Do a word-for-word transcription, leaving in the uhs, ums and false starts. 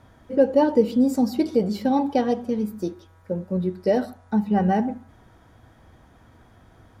Les développeurs définissent ensuite les différentes caractéristiques, comme conducteur, inflammable.